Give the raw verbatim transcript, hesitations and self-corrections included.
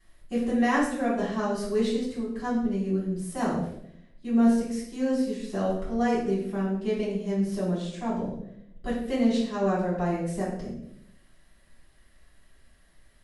If the master of the house wishes to accompany you himself, you must excuse yourself politely from giving him so much trouble, but finish, however, by accepting.